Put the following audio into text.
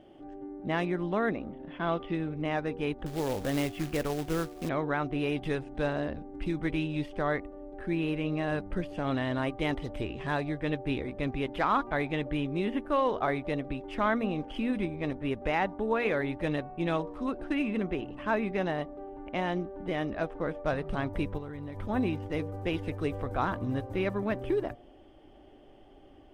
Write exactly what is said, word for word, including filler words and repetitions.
Now you're learning how to navigate the world, and as you get older, you know, around the age of uh, puberty, you start creating a persona, an identity, how you're going to be. Are you going to be a jock? Are you going to be musical? Are you going to be charming and cute? Are you going to be a bad boy? Are you going to, you know, who, who are you going to be? How are you going to, and then, of course, by the time people are in their twenties, they've basically forgotten that they ever went through that.